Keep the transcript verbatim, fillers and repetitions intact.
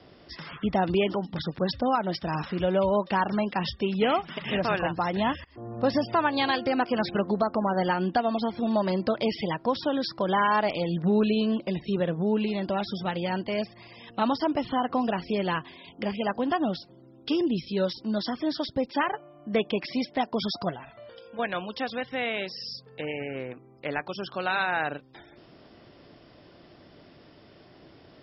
Y también, por supuesto, a nuestra filólogo Carmen Castillo, que nos Hola. acompaña. Pues esta mañana el tema que nos preocupa, como adelantábamos hace un momento, es el acoso escolar, el bullying, el ciberbullying en todas sus variantes. Vamos a empezar con Graciela. Graciela, cuéntanos, ¿qué indicios nos hacen sospechar de que existe acoso escolar? Bueno, muchas veces eh, el acoso escolar